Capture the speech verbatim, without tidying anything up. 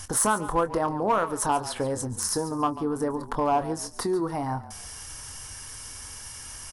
The sun poured down more of his hottest rays, and soon the monkey was able to pull out his two hands.